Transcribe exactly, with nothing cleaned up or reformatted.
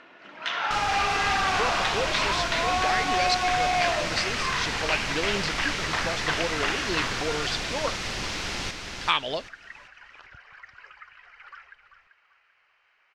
Throughout the course, this poor guy who has F one citizenship for like millions of people who cross the border illegally if the border is secure. Kamala.